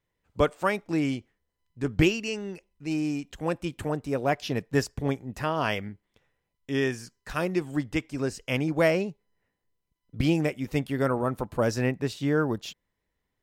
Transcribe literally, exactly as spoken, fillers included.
But frankly, debating the twenty twenty election at this point in time is kind of ridiculous anyway, being that you think you're going to run for president this year, which